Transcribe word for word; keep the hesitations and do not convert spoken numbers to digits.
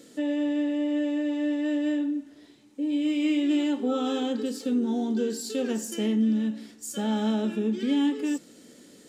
Et les rois de ce monde sur la scène savent bien que